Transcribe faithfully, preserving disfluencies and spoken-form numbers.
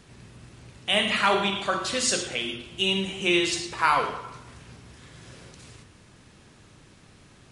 and how we participate in his power.